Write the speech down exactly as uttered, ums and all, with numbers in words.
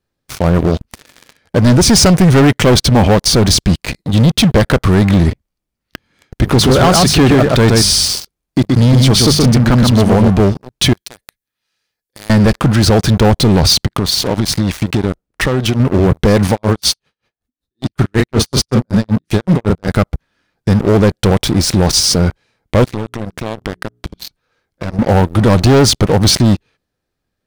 firewall. And then this is something very close to my heart, so to speak. You need to back up regularly. Because without security updates, it means your system becomes more vulnerable to attack. And that could result in data loss, because obviously if you get a Trojan or a bad virus, it could wreck your system, and then if you haven't got a backup, then all that data is lost. So both local and cloud backups um, are good ideas, but obviously